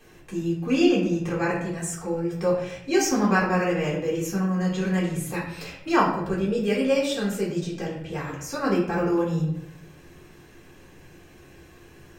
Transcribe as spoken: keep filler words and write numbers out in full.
qui e di trovarti in ascolto. Io sono Barbara Reverberi, sono una giornalista, mi occupo di media relations e digital P R. Sono dei paroloni